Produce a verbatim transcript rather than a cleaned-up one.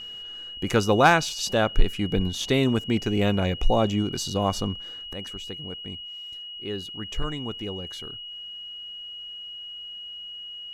Because the last step, if you've been staying with me to the end, I applaud you. This is awesome. Thanks for sticking with me, is returning with the elixir.